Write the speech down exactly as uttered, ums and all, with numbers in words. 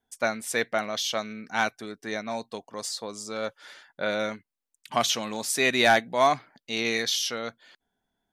aztán szépen lassan átült ilyen autocrosshoz ö, ö, hasonló szériákba, és